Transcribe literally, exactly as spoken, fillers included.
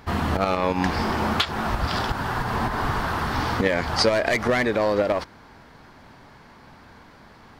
Um, yeah, so I, I grinded all of that off.